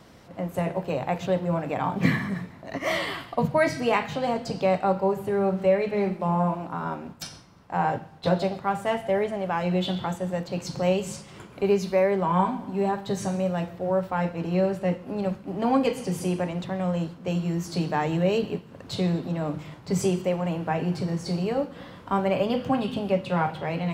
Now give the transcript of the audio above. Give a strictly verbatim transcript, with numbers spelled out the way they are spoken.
and said, okay, actually we want to get on. Of course, we actually had to get uh, go through a very, very long um, uh, judging process. There is an evaluation process that takes place. It is very long. You have to submit like four or five videos that, you know, no one gets to see, but internally they use to evaluate, if, to, you know, to see if they want to invite you to the studio. Um, and at any point you can get dropped, right? And